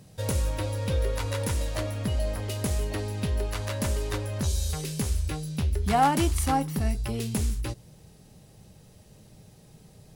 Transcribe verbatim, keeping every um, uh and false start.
Ja, die Zeit vergeht.